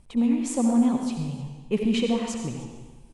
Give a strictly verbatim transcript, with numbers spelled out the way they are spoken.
To marry someone else, you mean? If he should ask me.